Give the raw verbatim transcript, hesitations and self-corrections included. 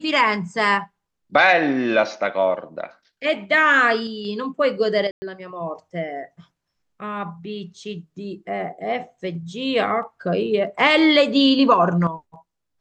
Firenze. Bella sta corda. E dai, non puoi godere della mia morte. A, B, C, D, E, F, G, H, I, L di Livorno.